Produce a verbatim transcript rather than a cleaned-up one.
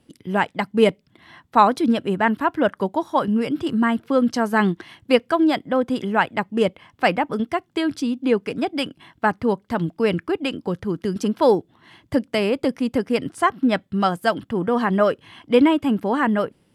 loại đặc biệt. Phó chủ nhiệm Ủy ban Pháp luật của Quốc hội Nguyễn Thị Mai Phương cho rằng, việc công nhận đô thị loại đặc biệt phải đáp ứng các tiêu chí điều kiện nhất định và thuộc thẩm quyền quyết định của Thủ tướng Chính phủ. Thực tế, từ khi thực hiện sáp nhập mở rộng thủ đô Hà Nội, đến nay thành phố Hà Nội